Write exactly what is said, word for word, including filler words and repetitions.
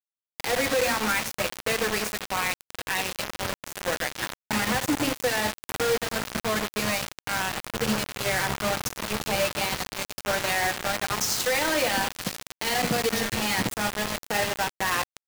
everybody on my state, they're the reason why I influence the board right now. And my husband thinks that I've really been looking forward to doing uh, at the beginning of the year. I'm going to the U K again, I'm doing a tour there, I'm going to Australia, and I'm going to Japan, so I'm really excited about that.